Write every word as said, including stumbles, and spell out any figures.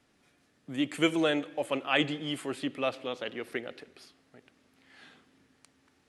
the equivalent of an I D E for C plus plus at your fingertips. Right?